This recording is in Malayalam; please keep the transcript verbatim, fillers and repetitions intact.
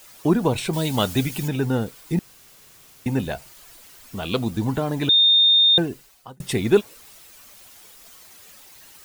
ഒരു വർഷമായി മദ്യപിക്കുന്നില്ലെന്ന് ഇന്നില്ല. നല്ല ബുദ്ധിമുട്ടാണെങ്കിൽ അത് ചെയ്ത